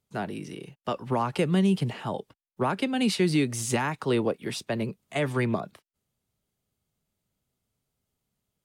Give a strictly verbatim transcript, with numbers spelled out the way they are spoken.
not easy, but Rocket Money can help. Rocket Money shows you exactly what you're spending every month.